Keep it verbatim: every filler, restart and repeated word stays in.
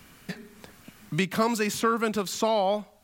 becomes a servant of Saul